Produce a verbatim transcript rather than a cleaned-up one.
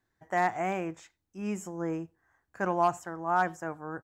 at that age easily could have lost their lives over